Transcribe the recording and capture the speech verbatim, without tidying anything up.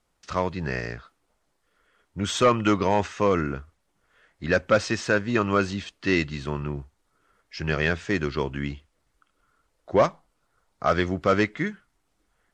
extraordinaire. Nous sommes de grands folles. Il a passé sa vie en oisiveté, disons-nous. Je n'ai rien fait d'aujourd'hui. Quoi? Avez-vous pas vécu?